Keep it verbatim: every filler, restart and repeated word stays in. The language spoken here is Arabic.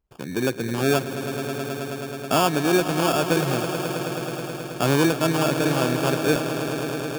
بيقول لك ان هو اه ما بيقول لك ان هو قتلها، انا بقول لك ان هو قتلها مش عارف ايه.